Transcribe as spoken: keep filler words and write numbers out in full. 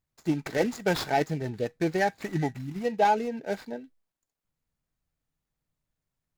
den grenzüberschreitenden Wettbewerb für Immobiliendarlehen öffnen?